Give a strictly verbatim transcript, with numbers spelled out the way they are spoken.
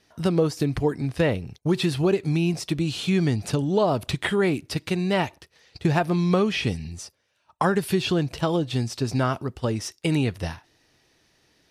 the most important thing, which is what it means to be human, to love, to create, to connect, to have emotions. Artificial intelligence does not replace any of that.